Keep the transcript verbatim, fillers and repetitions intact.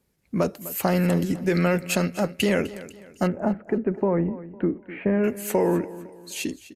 But finally the merchant appeared and asked the boy to share four sheep.